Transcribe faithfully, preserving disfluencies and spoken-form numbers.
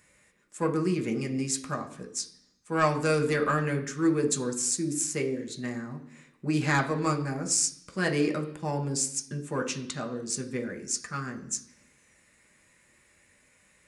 for believing in these prophets. For although there are no druids or soothsayers now, we have among us plenty of palmists and fortune-tellers of various kinds.